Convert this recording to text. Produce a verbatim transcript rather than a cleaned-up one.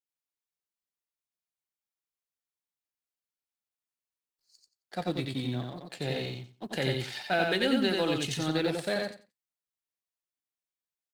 Capodichino, okay, okay. Ehm, beh, io ci sono delle offer